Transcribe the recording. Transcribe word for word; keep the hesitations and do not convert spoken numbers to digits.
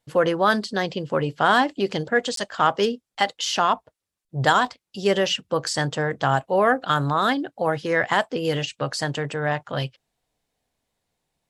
forty-one to nineteen forty-five. You can purchase a copy at shop dot yiddish book center dot org online or here at the Yiddish Book Center directly.